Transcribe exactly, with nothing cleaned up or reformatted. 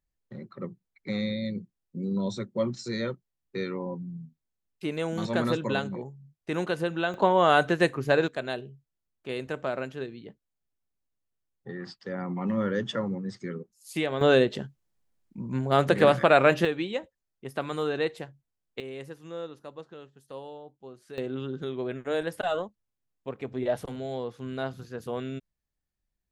Eh, creo que no sé cuál sea, pero Tiene un más o menos cancel por donde. blanco. Tiene un cancel blanco antes de cruzar el canal que entra para Rancho de Villa. Este, a mano derecha o mano izquierda. Sí, a mano derecha. Mm, Ahorita que vas Ya, para Rancho de Villa y está a mano derecha. Eh, ese es uno de los campos que nos prestó pues el, el gobierno del estado, porque pues ya somos una asociación